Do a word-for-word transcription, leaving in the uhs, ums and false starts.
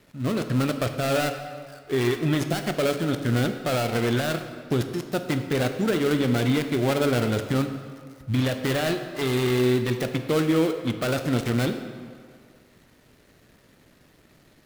¿no? La semana pasada, eh, un mensaje a Palacio Nacional para revelar pues esta temperatura, yo le llamaría, que guarda la relación bilateral eh, del Capitolio y Palacio Nacional.